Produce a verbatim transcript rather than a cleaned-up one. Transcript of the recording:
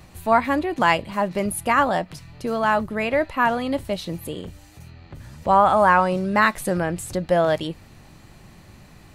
four hundred light have been scalloped to allow greater paddling efficiency while allowing maximum stability.